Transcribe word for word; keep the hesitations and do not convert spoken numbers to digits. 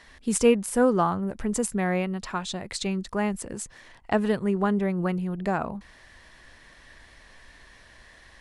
He stayed so long that Princess Mary and Natasha exchanged glances, evidently wondering when he would go.